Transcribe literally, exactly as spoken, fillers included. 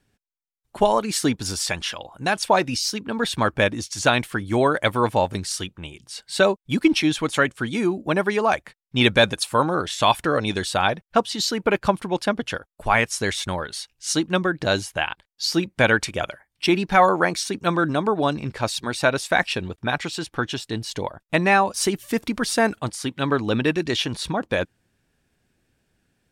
Quality sleep is essential, and that's why the Sleep Number Smart Bed is designed for your ever-evolving sleep needs. So you can choose what's right for you whenever you like. Need a bed that's firmer or softer on either side? Helps you sleep at a comfortable temperature. Quiets their snores. Sleep Number does that. Sleep better together. J D Power ranks Sleep Number number one in customer satisfaction with mattresses purchased in-store. And now, save fifty percent on Sleep Number Limited Edition Smart Bed.